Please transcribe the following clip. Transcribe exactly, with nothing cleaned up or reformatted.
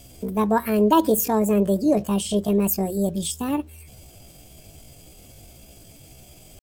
و با اندک سازندگی و تشریک مساعی بیشتر